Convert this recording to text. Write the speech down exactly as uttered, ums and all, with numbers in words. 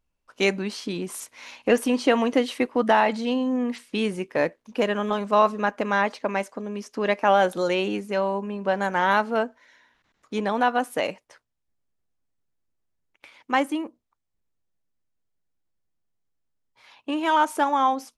Porque do X. Eu sentia muita dificuldade em física, querendo ou não envolve matemática, mas quando mistura aquelas leis, eu me embananava e não dava certo. Mas em, em relação aos